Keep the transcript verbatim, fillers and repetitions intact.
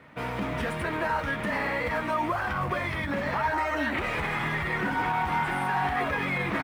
Just another day in the world we live. I need a hero to save me.